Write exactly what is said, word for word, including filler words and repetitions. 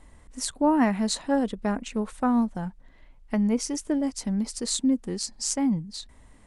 The squire has heard about your father, and this is the letter Mister Smithers sends.